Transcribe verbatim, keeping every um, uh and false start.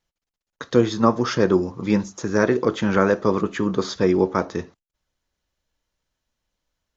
"Ktoś znowu szedł, więc Cezary ociężale powrócił do swej łopaty."